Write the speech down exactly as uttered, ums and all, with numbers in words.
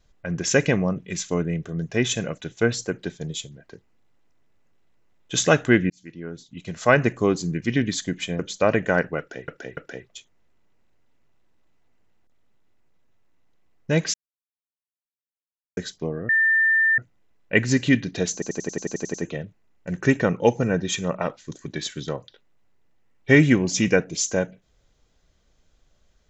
and the second one is for the implementation of the first step definition method. Just like previous videos, you can find the codes in the video description of Starter Guide webpage. Next, Explorer, execute the test again, and click on Open Additional Output for this result. Here you will see that the step